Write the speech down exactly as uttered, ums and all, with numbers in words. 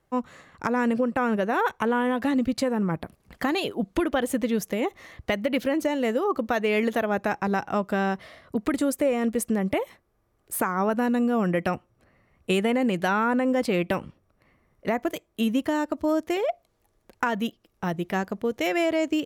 అలా అనుకుంటాను కదా, అలాగా అనిపించేదనమాట. కానీ ఇప్పుడు పరిస్థితి చూస్తే పెద్ద డిఫరెన్స్ ఏం లేదు. ఒక పదేళ్ళ తర్వాత అలా ఒక ఇప్పుడు చూస్తే ఏమనిపిస్తుందంటే సావధానంగా ఉండటం, ఏదైనా నిదానంగా చేయటం, లేకపోతే ఇది కాకపోతే అది, అది కాకపోతే వేరేది